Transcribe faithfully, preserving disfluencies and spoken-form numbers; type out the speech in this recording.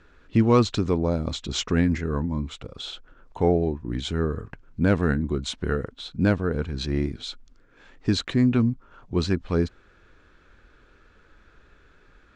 He was to the last a stranger amongst us, cold, reserved, never in good spirits, never at his ease. His kingdom was a place